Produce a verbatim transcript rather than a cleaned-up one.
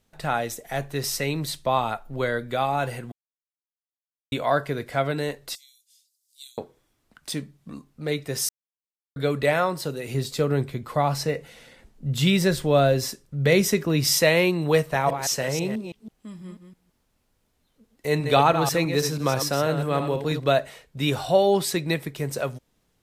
baptized at this same spot where God had the Ark of the Covenant to, you know, to make this go down so that his children could cross it. Jesus was basically saying without saying, mm-hmm. and God was saying, "This is my son who I'm well pleased." But the whole significance of